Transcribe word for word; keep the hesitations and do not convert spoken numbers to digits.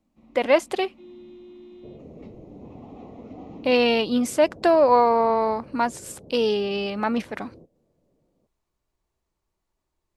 terrestre, eh, insecto o más eh, mamífero.